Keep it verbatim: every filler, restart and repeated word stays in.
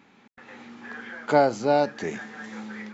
коза ты